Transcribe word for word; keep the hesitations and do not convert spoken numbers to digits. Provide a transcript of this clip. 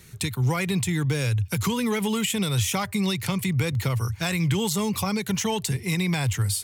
Take right into your bed. A cooling revolution and a shockingly comfy bed cover, adding dual zone climate control to any mattress.